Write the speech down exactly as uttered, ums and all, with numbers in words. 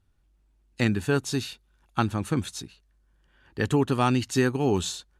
Ende vierzig, Anfang fünfzig. Der Tote war nicht sehr groß,